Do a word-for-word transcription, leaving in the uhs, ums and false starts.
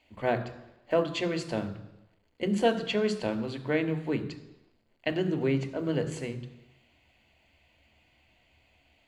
cracked, held a cherry stone. Inside the cherry stone was a grain of wheat, and in the wheat a millet seed.